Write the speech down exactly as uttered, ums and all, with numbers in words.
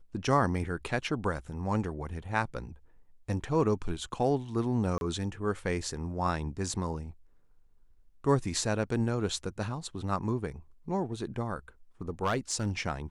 The jar made her catch her breath and wonder what had happened, and Toto put his cold little nose into her face and whined dismally. Dorothy sat up and noticed that the house was not moving, nor was it dark, for the bright sunshine